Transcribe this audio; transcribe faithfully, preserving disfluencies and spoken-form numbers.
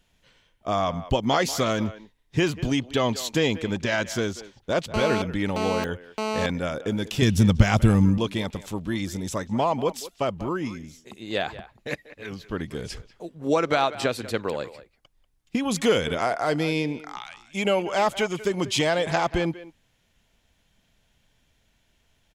Um, but my son, his bleep don't stink, and the dad says, that's better than being a lawyer. And uh, and the kid's in the bathroom looking at the Febreze, and he's like, Mom, what's Febreze? Yeah. It was pretty good. What about Justin Timberlake? He was good. I, I mean, you know, after the thing with Janet happened,